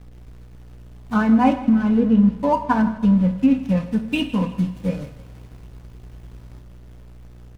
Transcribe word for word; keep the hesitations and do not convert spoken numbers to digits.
I make my living forecasting the future for people, he said.